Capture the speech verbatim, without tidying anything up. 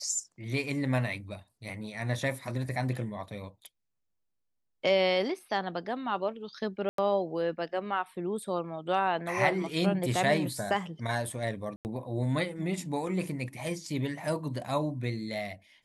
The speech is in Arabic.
بس ليه؟ ايه اللي منعك بقى؟ يعني انا شايف حضرتك عندك المعطيات. آه لسه انا بجمع برضو خبرة وبجمع فلوس. هو الموضوع ان هو هل المشروع انه انت يتعمل مش شايفة، سهل. مع سؤال برضو، ومش بقولك انك تحسي بالحقد او بال